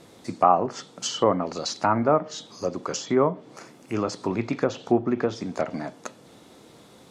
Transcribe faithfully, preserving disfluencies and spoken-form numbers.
principals són els estàndards, l'educació i les polítiques públiques d'Internet.